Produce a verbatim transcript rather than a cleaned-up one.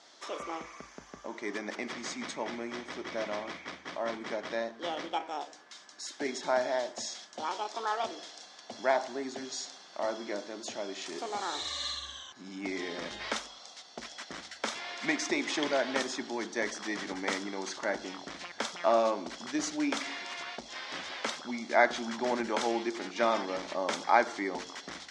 Yes, man. Okay, then the N P C twelve million, flip that on. Alright, we got that. Yeah, we got that. Space hi-hats. Yeah, I got them already. Rap lasers. Alright, we got that. Let's try this shit. Turn that on. Yeah. Mixtape show dot net. It's your boy Dex Digital, man. You know what's cracking. Um, this week, we actually going into a whole different genre, um, I feel.